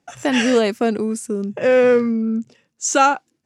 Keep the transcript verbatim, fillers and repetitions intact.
fandt vi ud af for en uge siden. Øhm, så